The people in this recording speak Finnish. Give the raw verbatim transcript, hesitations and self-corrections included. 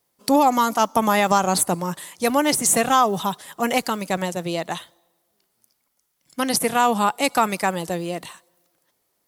tuhoamaan, tappamaan ja varastamaan. Ja monesti se rauha on eka, mikä meiltä viedään. Monesti rauha on eka, mikä meiltä viedään.